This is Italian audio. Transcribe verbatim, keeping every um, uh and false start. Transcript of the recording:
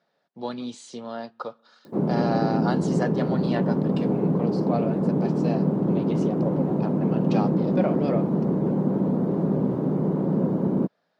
Buonissimo, ecco. Eh, anzi sa di ammoniaca perché comunque lo squalo in sé per sé non è che sia proprio una carne mangiabile, però loro